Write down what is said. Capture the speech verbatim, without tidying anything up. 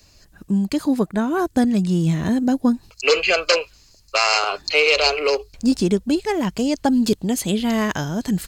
Ừ, cái khu vực đó tên là gì hả bá Quân? Nonhyantong và Tehran Lo. Như chị được biết là cái tâm dịch nó xảy ra ở thành